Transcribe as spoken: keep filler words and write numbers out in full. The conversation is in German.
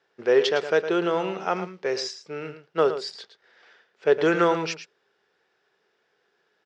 welcher Verdünnung am besten nutzt. Verdünnung